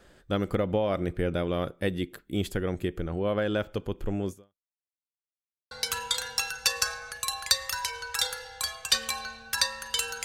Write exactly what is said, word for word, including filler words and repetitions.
de amikor a Barni például a egyik Instagram képén a Huawei laptopot promózza,